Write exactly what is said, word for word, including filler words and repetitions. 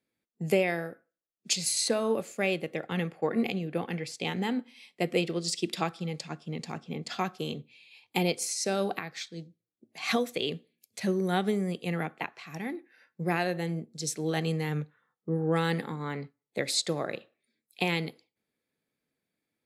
they're just so afraid that they're unimportant and you don't understand them that they will just keep talking and talking and talking and talking. And it's so actually healthy to lovingly interrupt that pattern rather than just letting them run on their story. And